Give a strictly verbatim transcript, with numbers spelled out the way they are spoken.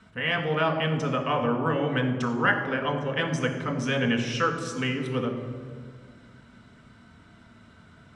They ambled out into the other room, and directly Uncle Emslick comes in in his shirt sleeves with a